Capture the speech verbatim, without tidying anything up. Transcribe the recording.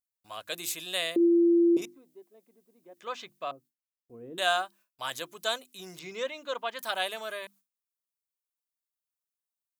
म्हाका दिशिल्लें हीच विद्येंतलें कितें तरी घेतलो शिकपाक. पळयल्या म्हाज्या पुतान इंजिनियरिंग करपाचें थारायलें मरे.